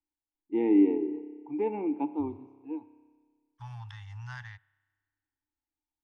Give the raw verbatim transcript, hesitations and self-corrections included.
예예예. 군대는 갔다 오셨어요? 어 네. 옛날에